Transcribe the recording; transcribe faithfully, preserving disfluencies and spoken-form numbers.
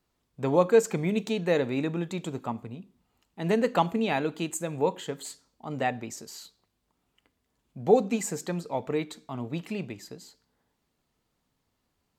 The workers communicate their availability to the company, and then the company allocates them work shifts on that basis. Both these systems operate on a weekly basis,